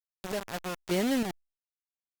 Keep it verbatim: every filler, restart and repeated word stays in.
Have you ever been in